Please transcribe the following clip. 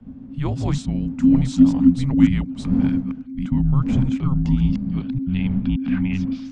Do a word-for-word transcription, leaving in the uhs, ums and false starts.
He also sold twenty songs in waves to a merchant named Demetrius.